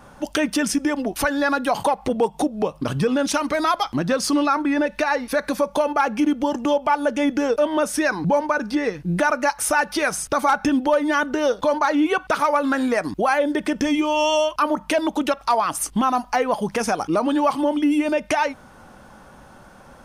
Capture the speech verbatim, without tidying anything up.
bu xëy Chelsea démb fañ leen a jox kopp ba coupe ba ndax jël neen championnat ba ma jël sunu lamb yéen a kaay fekk fa combat Gris Bordeaux Balla Gaye deux Eumeu Sène Bombardier Garga Sa Thiès Tapha Tine Boy Niang deux combat yi yëpp taxawal nañ leen waaye ndekete yoo amul kenn ku jot avance maanaam ay waxu kese la la mu ñu wax moom lii yéen a kaay